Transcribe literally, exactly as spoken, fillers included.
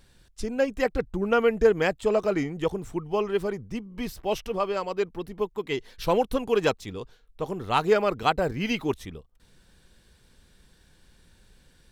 চেন্নাইতে একটা টুর্নামেন্টের ম্যাচ চলাকালীন যখন ফুটবল রেফারি দিব্যি স্পষ্টভাবে আমাদের প্রতিপক্ষকে সমর্থন করে যাচ্ছিল, তখন রাগে আমার গাটা রি রি করছিল।